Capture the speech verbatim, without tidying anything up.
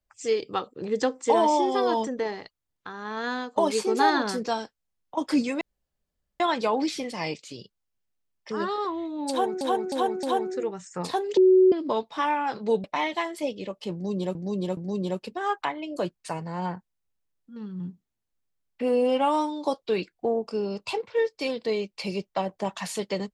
지, 막 유적지랑 신상 어어어. 같은데, 아, 어, 신사도 거기구나. 진짜, 어, 그 유명한 여우신사 알지? 아, 그, 어, 천, 어, 천, 어, 천, 어, 천, 들어봤어. 천, 개, 뭐, 파란, 뭐, 빨간색, 이렇게 문, 이렇게, 문, 이렇게, 문, 이렇게 막 깔린 거 있잖아. 음. 그런 것도 있고, 그, 템플들도 되게, 나, 나 갔을 때는